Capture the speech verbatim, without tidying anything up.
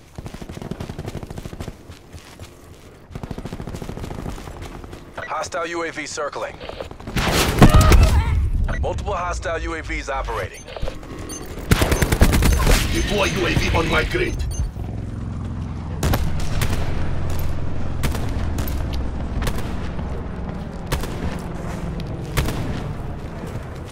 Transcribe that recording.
Hostile U A V circling. Multiple hostile U A Vs operating. Deploy U A V on my grid.